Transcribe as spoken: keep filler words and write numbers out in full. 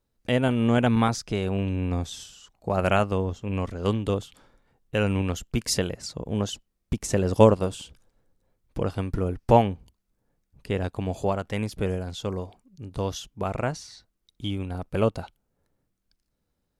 Eran, no eran más que unos cuadrados, unos redondos, eran unos píxeles, o unos píxeles gordos. Por ejemplo, el Pong, que era como jugar a tenis, pero eran solo dos barras y una pelota.